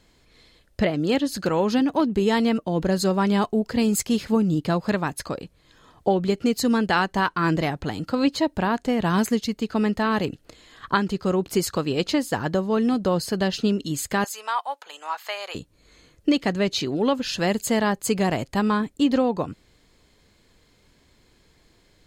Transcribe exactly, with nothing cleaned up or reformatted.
Premijer zgrožen odbijanjem obrazovanja ukrajinskih vojnika u Hrvatskoj. Obljetnicu mandata Andreja Plenkovića prate različiti komentari. Antikorupcijsko vijeće zadovoljno dosadašnjim iskazima o plinu aferi. Nikad veći ulov švercera cigaretama i drogom.